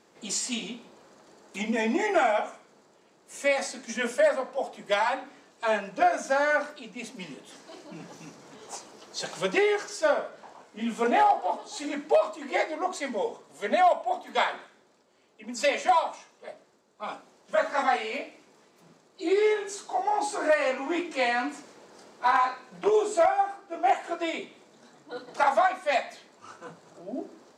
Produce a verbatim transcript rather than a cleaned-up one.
ici, in une heure, faire ce que je fais au Portugal en deux heures et dix minutes. Ce que veut dire, ça, il venait au Portugal, c'est les Portugais de Luxembourg, venaient au Portugal. Ils me disaient, Georges, je vais travailler. Ils commenceraient le week-end à douze heures de mercredi. Travail fait. Ou